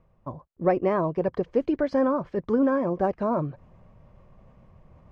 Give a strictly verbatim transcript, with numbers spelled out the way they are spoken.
Right now, get up to fifty percent off at Blue Nile dot com.